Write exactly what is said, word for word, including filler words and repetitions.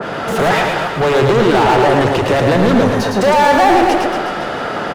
ويدل على أن الكتاب لم يمت. جاء ذلك